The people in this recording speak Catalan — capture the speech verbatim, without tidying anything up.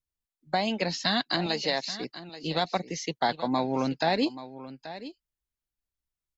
Va ingressar en l'exèrcit i va participar com a voluntari